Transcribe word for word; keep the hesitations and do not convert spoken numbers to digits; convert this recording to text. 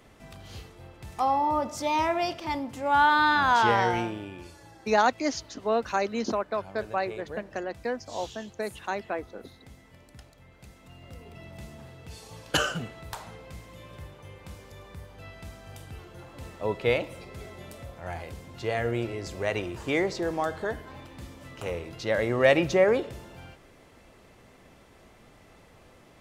Oh, Jerry can draw. Jerry. The artist's work, highly sought after by favorite? Western collectors, often fetch high prices. Okay. All right. Jerry is ready. Here's your marker. Okay, Jerry, you ready, Jerry?